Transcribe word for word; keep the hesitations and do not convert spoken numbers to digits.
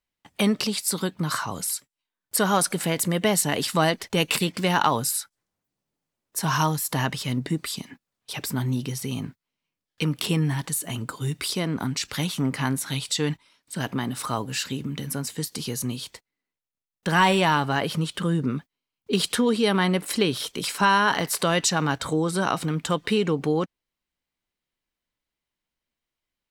Endlich zurück nach Haus. Zu Haus gefällt's mir besser. Ich wollt, der Krieg wär aus. Zu Haus, da hab ich ein Bübchen. Ich hab's noch nie gesehen. Im Kinn hat es ein Grübchen und sprechen kann's recht schön. So hat meine Frau geschrieben, denn sonst wüsste ich es nicht. Drei Jahr war ich nicht drüben. Ich tu hier meine Pflicht. Ich fahr als deutscher Matrose auf nem Torpedoboot